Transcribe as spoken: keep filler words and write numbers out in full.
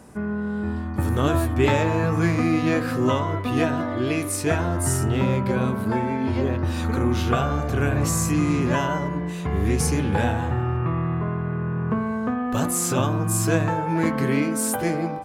Вновь белые хлопья летят снеговые, кружат россиян веселя. Под солнцем игристым